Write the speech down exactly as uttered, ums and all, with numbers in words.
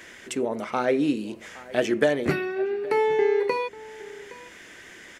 to on the high E as you're bending.